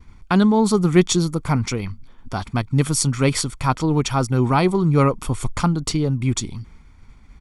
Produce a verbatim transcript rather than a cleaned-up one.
Animals are the riches of the country, that magnificent race of cattle which has no rival in Europe for fecundity and beauty.